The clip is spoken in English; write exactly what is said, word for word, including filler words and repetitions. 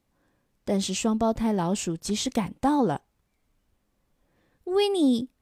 但是双胞胎老鼠及时赶到了。维尼，